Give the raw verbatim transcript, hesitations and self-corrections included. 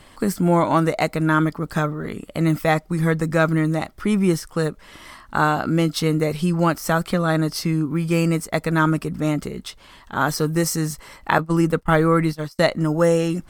focus more on the economic recovery. And in fact, we heard the governor in that previous clip uh, mention that he wants South Carolina to regain its economic advantage. Uh, so this is, I believe the priorities are set in a way